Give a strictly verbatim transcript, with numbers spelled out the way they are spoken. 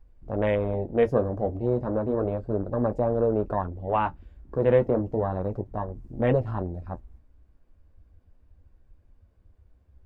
แต่ในในส่วนของผมที่ทำหน้าที่วันนี้คือต้องมาแจ้งเรื่องนี้ก่อนเพราะว่าเพื่อจะได้เตรียมตัวอะไรได้ถูกต้องไม่ได้ทันนะครับ